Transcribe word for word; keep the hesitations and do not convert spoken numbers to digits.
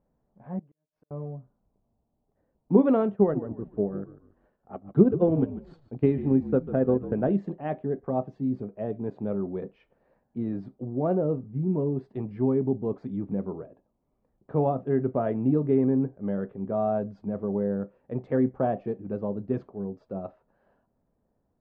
I guess so. Moving on to our number four. Uh, Good Omens, occasionally subtitled The Nice and Accurate Prophecies of Agnes Nutter Witch, is one of the most enjoyable books that you've never read. Co-authored by Neil Gaiman, American Gods, Neverwhere, and Terry Pratchett, who does all the Discworld stuff.